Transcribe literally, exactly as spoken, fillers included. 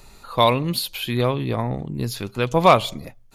"Holmes przyjął ją niezwykle poważnie."